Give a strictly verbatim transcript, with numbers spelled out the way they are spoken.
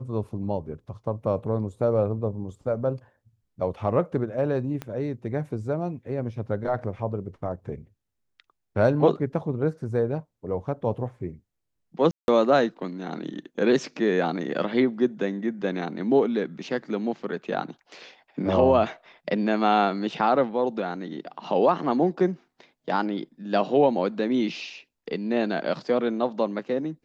هتفضل في الماضي، انت اخترت هتروح المستقبل هتفضل في المستقبل. لو اتحركت بالآلة دي في أي اتجاه في الزمن هي مش هترجعك للحاضر بتاعك تاني. فهل بص ممكن تاخد ريسك زي ده؟ ولو خدته هتروح فين؟ بص هو ده هيكون يعني ريسك يعني رهيب جدا جدا، يعني مقلق بشكل مفرط يعني. ان اه. هو انما مش عارف برضه، يعني هو احنا ممكن، يعني لو هو ما قداميش ان انا اختيار ان افضل مكاني،